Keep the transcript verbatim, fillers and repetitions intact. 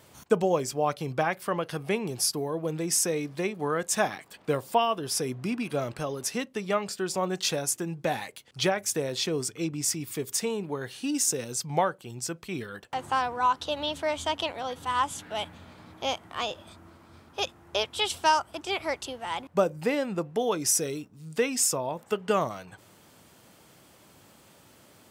The boys walking back from a convenience store when they say they were attacked. Their fathers say B B gun pellets hit the youngsters on the chest and back. Jack's dad shows A B C fifteen where he says markings appeared. I thought a rock hit me for a second really fast, but it, I, it, it just felt, it didn't hurt too bad. But then the boys say they saw the gun.